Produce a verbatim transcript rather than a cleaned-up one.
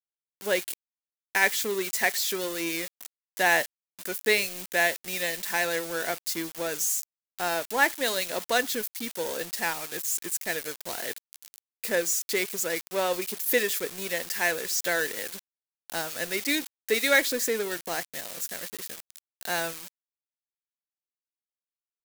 like, actually textually that the thing that Nina and Tyler were up to was uh, blackmailing a bunch of people in town. It's it's kind of implied. Because Jake is like, well, we could finish what Nina and Tyler started. Um, and they do they do actually say the word blackmail in this conversation. Um,